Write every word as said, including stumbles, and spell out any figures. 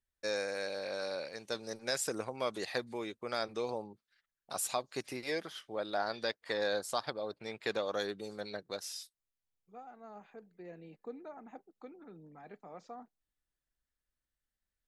آه، انت من الناس اللي هم بيحبوا يكون عندهم اصحاب كتير، ولا عندك آه، صاحب او اتنين كده قريبين منك بس؟ لا، انا احب يعني كل انا احب تكون المعرفه واسعه.